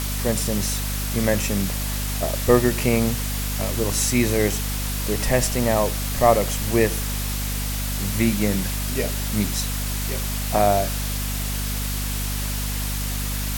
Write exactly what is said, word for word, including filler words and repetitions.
For instance, you mentioned uh, Burger King, uh, Little Caesars. They're testing out products with vegan yeah. meats. Yeah. Uh,